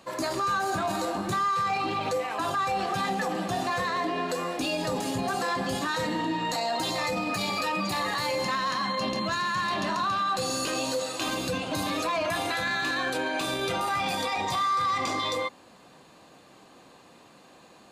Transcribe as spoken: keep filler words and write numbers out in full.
จะมองหนุ่มนายทำไมเหมือนหนุ่มเมื่อนานมีหนุ่มก็มาที่ทันแต่วินัยเป็นรันชายตาว่าน้องใช่รักนาไม่ใช่ฉัน